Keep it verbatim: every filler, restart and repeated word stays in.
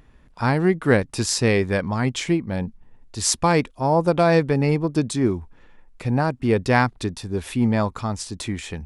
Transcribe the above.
I regret to say that my treatment, despite all that I have been able to do, cannot be adapted to the female constitution.